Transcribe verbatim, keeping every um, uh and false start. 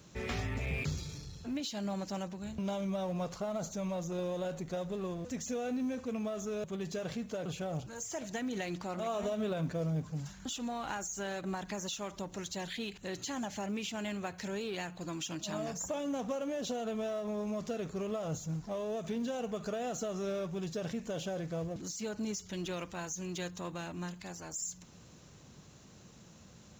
میشناسم بگوین. نام ما امید خان هستم از ولایت کابل و تکسیوانی میکنم از پلیچرخی تا شهر. صرف در میلان کار میکنم. آه در میلان کار میکنم. شما از مرکز شهر تا پلیچرخی چند نفر میشونین و کرایه هر کدومشون چند است؟ پنج نفر میشونیم. موتور کرولا هستم و پنجاه روپیه کرایه است از پلیچرخی تا شهر کابل. زیاد نیست پنجاه روپیه از اونجا تا به مرکز است.